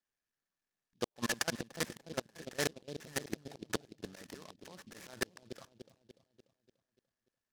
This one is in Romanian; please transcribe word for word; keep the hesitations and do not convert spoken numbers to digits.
Documentația de mediu a fost deja depusă.